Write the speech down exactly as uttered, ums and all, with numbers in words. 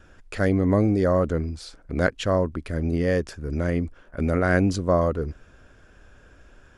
came among the Ardens, and that child became the heir to the name and the lands of Arden.